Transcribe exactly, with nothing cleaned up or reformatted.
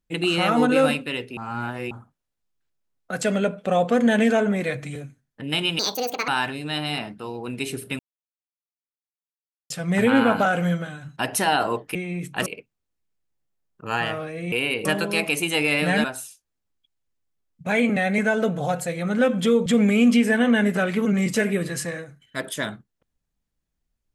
भी है, हाँ वो भी वहीं मतलब, पे रहती है। हाँ। अच्छा मतलब प्रॉपर नैनीताल में ही रहती है। नहीं नहीं नहीं, एक्चुअली उसके पापा आर्मी में है तो उनकी शिफ्टिंग। अच्छा मेरे भी पापा हाँ। आर्मी में है। अच्छा ओके। कि तो अरे वाह हाँ यार। भाई ए, तो। अच्छा तो क्या कैसी जगह है उधर नैन बस? भाई नैनीताल तो बहुत सही है, मतलब जो जो मेन चीज है ना नैनीताल की, वो नेचर की वजह से है। अच्छा।